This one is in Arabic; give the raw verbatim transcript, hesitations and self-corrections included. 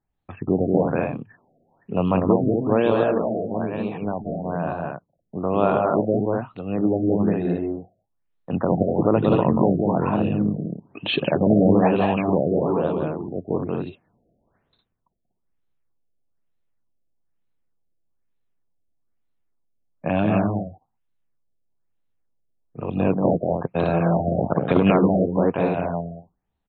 بس كده اللي هو فاهم. لما كبرنا شوية بقى بقى يعني احنا بقى اللي هو أوبا الأغنية دي جامدة إيه. أنت لو خدت بالك أنا أصلا في حاليا مش أغاني موضوع حاجة مشهورة أوي أوي أوي أوي كله دي. آه الأغنية بتاعت آه، اتكلمنا عنها ساعتها